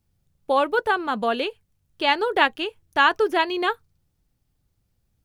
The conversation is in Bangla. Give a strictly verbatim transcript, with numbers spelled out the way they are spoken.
পর্বতাম্মা বলে, কেন ডাকে তা তো জানি না।